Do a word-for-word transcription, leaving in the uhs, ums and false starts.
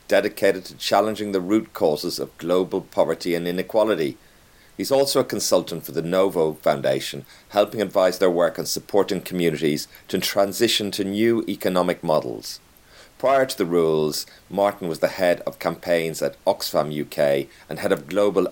dedicated to challenging the root causes of global poverty and inequality. He's also a consultant for the Novo Foundation, helping advise their work on supporting communities to transition to new economic models. Prior to the rules, Martin was the head of campaigns at Oxfam U K and head of global